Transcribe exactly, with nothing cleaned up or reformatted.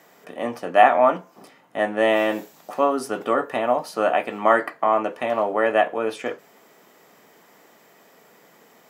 into that one, and then close the door panel so that I can mark on the panel where that weather strip